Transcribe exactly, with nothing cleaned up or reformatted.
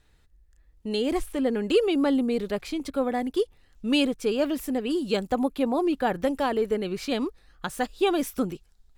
నేరస్థుల నుండి మిమ్మల్ని మీరు రక్షించుకోవడానికి మీరు చేయవలసినవి ఎంత ముఖ్యమో మీకు అర్థం కాలేదనే విషయం అసహ్యమేస్తుంది.